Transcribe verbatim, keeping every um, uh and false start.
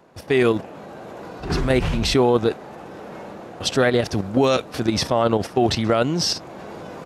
the field, just making sure that Australia have to work for these final forty runs.